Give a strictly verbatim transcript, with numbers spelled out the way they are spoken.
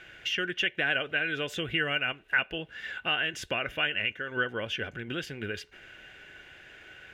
Sure to check that out. That is also here on um, Apple uh, and Spotify and Anchor and wherever else you're happening to be listening to this.